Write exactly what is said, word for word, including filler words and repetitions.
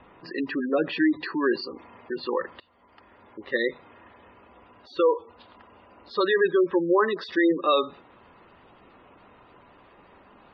into luxury tourism resort. Okay? So, Saudi Arabia is going from one extreme of